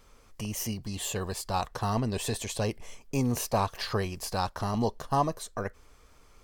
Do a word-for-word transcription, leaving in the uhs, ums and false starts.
D C B service dot com and their sister site in stock trades dot com. Look, comics are